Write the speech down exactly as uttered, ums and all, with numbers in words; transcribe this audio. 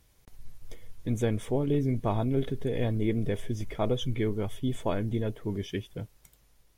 In seinen Vorlesungen behandelte er neben der physikalischen Geographie vor allem die Naturgeschichte.